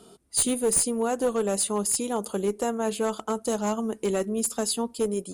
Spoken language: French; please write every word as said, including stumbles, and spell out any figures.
Suivent six mois de relations hostiles entre l'état-major interarmes et l'administration Kennedy.